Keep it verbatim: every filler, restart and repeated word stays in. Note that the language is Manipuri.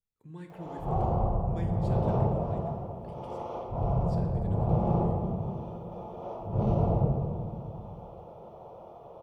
ꯃꯥꯏꯀ꯭ꯔꯣꯋꯦꯚ ꯑꯗꯨ ꯃꯩ ꯆꯥꯛꯂꯛꯂꯤꯕ ꯍꯥꯏꯅ ꯑꯩ ꯀꯤꯖꯩ꯫ ꯆꯥꯟꯕꯤꯗꯨꯅ ꯃꯗꯨ ꯊꯝꯕꯤꯌꯨ꯫